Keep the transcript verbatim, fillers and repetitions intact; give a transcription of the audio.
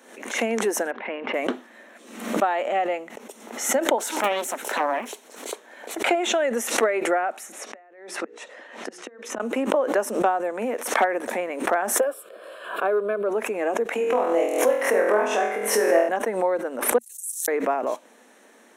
changes in a painting by adding simple sprays of color. Occasionally the spray drops and spatters, which disturbs some people. It doesn't bother me. It's part of the painting process. I remember looking at other people and they flick their brush. I consider that nothing more than the flick of the spray bottle.